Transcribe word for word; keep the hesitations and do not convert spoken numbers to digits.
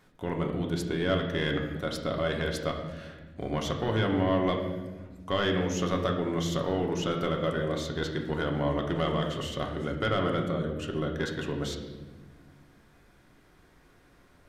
Kolmen uutisten jälkeen tästä aiheesta muun muassa Pohjanmaalla, Kainuussa, Satakunnassa, Oulussa, Etelä-Karjalassa, Keski-Pohjanmaalla, Kymenlaaksossa, Ylen Perämeren taajuuksilla ja Keski-Suomessa